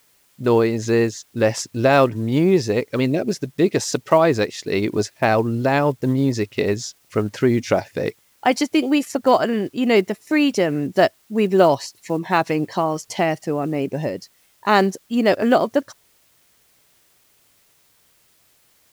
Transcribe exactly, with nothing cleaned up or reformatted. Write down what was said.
noises, less loud music. I mean, that was the biggest surprise, actually. It was how loud the music is from through traffic. I just think we've forgotten, you know, the freedom that we've lost from having cars tear through our neighbourhood. And, you know, a lot of the